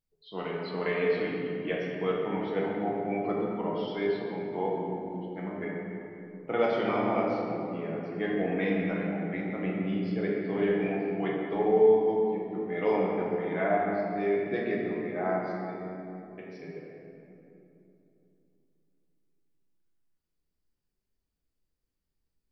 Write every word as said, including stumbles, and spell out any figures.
sobre, sobre eso y, y así poder conocer un poco cómo fue tu proceso con todos tus, tus temas de, relacionados a la cirugía. Así que coméntame, coméntame, inicia la historia, cómo fue todo, quién te operó, dónde te operaste, de qué te operaste, etcétera.